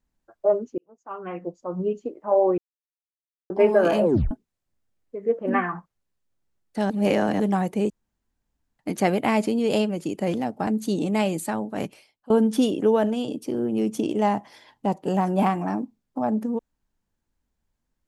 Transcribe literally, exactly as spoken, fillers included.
Em chỉ ước sau này cuộc sống như chị thôi. Bây giờ Ôi em, em chưa biết thế nào. trời mẹ ơi, cứ nói thế. Chả biết ai chứ như em là chị thấy là quan chỉ thế này sau phải hơn chị luôn ý. Chứ như chị là đặt làng nhàng lắm. Không ăn thua.